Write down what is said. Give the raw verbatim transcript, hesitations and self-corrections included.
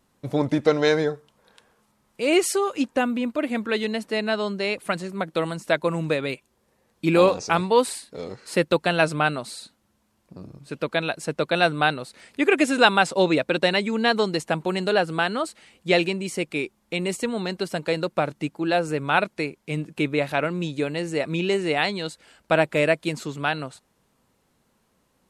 Un puntito en medio. Eso, y también, por ejemplo, hay una escena donde Frances McDormand está con un bebé. Y luego ah, sí. ambos Ugh. se tocan las manos. Mm. Se tocan, la, se tocan las manos. Yo creo que esa es la más obvia, pero también hay una donde están poniendo las manos y alguien dice que en este momento están cayendo partículas de Marte en, que viajaron millones de, miles de años para caer aquí en sus manos.